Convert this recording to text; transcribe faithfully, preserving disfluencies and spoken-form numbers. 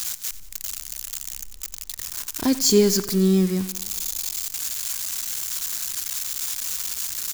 Отец в гневе.